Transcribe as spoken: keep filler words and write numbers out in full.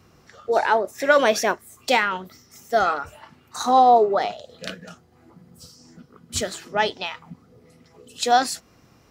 or I will throw myself down the hallway. Just right now. Just